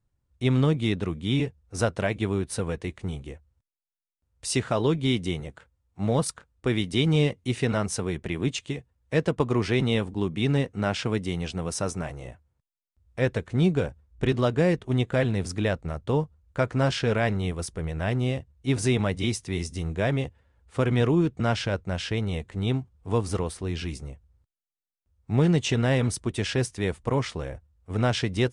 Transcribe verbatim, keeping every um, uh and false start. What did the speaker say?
И многие другие затрагиваются в этой книге. Психология денег, мозг, поведение и финансовые привычки – это погружение в глубины нашего денежного сознания. Эта книга предлагает уникальный взгляд на то, как наши ранние воспоминания и взаимодействие с деньгами формируют наши отношения к ним во взрослой жизни. Мы начинаем с путешествия в прошлое, в наше детство.